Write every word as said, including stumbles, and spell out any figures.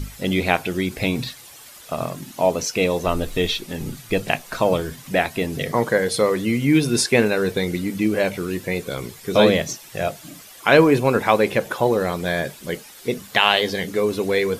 and you have to repaint um, all the scales on the fish and get that color back in there. Okay, so you use the skin and everything, but you do have to repaint them. Cause oh, I, yes. Yep. I always wondered how they kept color on that. Like, it dies and it goes away with